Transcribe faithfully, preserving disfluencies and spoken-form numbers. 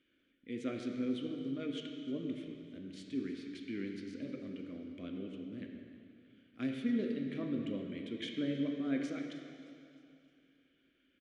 It's, I suppose, one of the most wonderful and mysterious experiences ever undergone by mortal men. I feel it incumbent on me to explain what my exact